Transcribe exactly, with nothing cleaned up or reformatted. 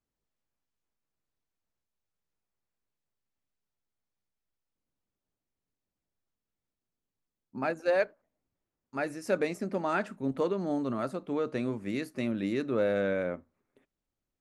Mas é, mas isso é bem sintomático com todo mundo, não é só tu, eu tenho visto, tenho lido, é.